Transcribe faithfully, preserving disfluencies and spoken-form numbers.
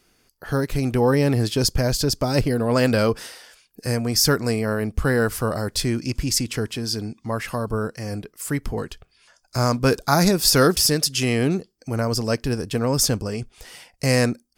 Hurricane Dorian has just passed us by here in Orlando, and we certainly are in prayer for our two E P C churches in Marsh Harbor and Freeport. Um, but I have served since June when I was elected at the General Assembly, and